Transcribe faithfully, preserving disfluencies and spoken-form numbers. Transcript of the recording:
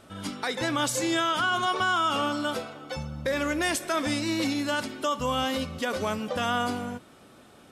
Hay demasiada mala, pero en esta vida todo hay que aguantar.